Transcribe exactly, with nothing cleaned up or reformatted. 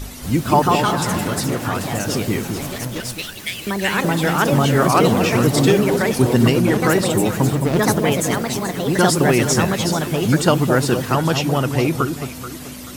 You call the shots on what's in your podcast queue. Mind your audience. Let's do with the name your price tool from Progressive. You tell the way it's how much you want to pay. You tell Progressive how much you want to pay for.